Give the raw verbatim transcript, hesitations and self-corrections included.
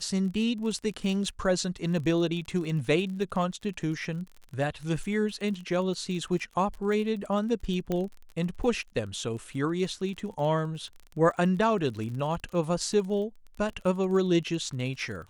This indeed was the king's present inability to invade the constitution, that the fears and jealousies which operated on the people, and pushed them so furiously to arms, were undoubtedly not of a civil, but of a religious nature.